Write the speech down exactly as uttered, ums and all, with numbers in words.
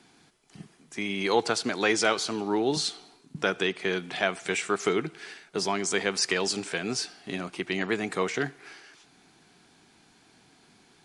The Old Testament lays out some rules that they could have fish for food, as long as they have scales and fins, you know, keeping everything kosher.